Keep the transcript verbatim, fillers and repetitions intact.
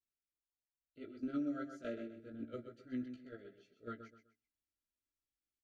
It was no more exciting than an overturned carriage or a